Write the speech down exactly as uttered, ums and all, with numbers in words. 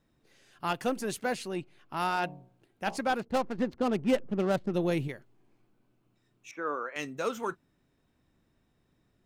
Uh, Clemson especially, uh, that's about as tough as it's going to get for the rest of the way here. Sure, and those were